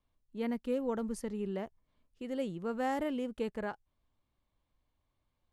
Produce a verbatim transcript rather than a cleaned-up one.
எனக்கே உடம்பு சரியில்ல, இதுல இவ வேற லீவ் கேக்குறா.